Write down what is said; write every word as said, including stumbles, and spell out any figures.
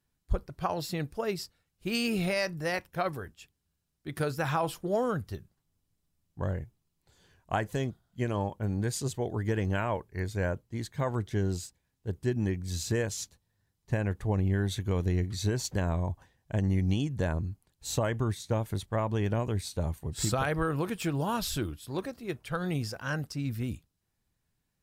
put the policy in place, he had that coverage because the house warranted. Right. I think, you know, and this is what we're getting out, is that these coverages that didn't exist ten or twenty years ago, they exist now, and you need them. Cyber stuff is probably another stuff. With people. Cyber, look at your lawsuits. Look at the attorneys on T V.